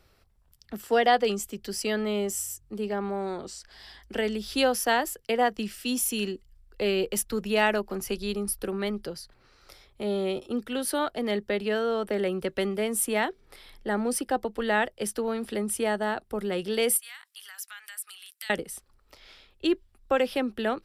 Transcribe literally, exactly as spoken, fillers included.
fuera de instituciones, digamos, religiosas, era difícil eh, estudiar o conseguir instrumentos. Eh, incluso en el periodo de la independencia, la música popular estuvo influenciada por la iglesia y las bandas militares. Y, por ejemplo,